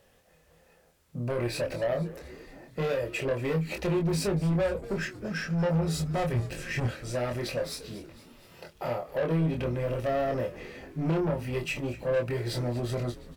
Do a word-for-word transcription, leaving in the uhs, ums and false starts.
Bodhisattva je člověk, který by se býval už, už mohl zbavit všech závislostí a odejít do nirvány, mimo věčný koloběh znovu zrození.